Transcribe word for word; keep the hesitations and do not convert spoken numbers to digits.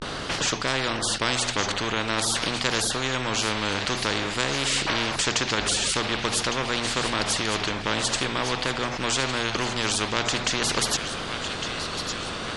Szukając państwa, które nas interesuje, możemy tutaj wejść i przeczytać sobie podstawowe informacje o tym państwie. Mało tego, możemy również zobaczyć, czy jest ostrzeżone.